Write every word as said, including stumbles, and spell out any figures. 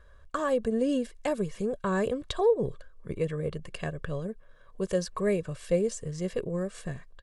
"I believe everything I am told," reiterated the Caterpillar, with as grave a face as if it were a fact.